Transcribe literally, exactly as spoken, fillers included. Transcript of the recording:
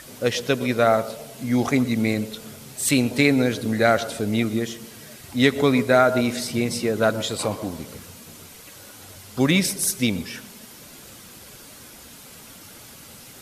a estabilidade e o rendimento de centenas de milhares de famílias e a qualidade e eficiência da administração pública. Por isso decidimos